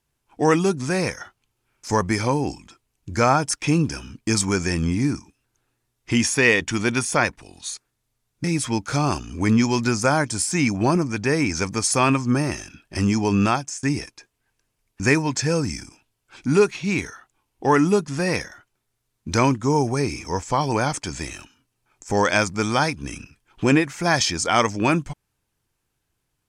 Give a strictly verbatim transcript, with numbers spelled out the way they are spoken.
Or look there, for behold, God's kingdom is within you. He said to the disciples, Days will come when you will desire to see one of the days of the Son of Man, and you will not see it. They will tell you, Look here, or look there. Don't go away or follow after them. For as the lightning, when it flashes out of one part,